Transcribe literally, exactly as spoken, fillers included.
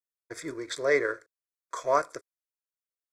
a few weeks later, caught the